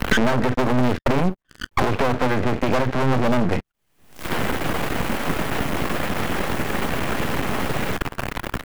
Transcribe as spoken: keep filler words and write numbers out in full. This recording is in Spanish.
personal que fue como un sprint, justo después de certificar estuvo emocionante.